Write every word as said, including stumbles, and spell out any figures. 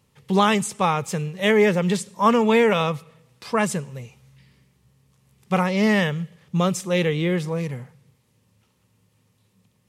blind spots and areas I'm just unaware of presently. But I am months later, years later.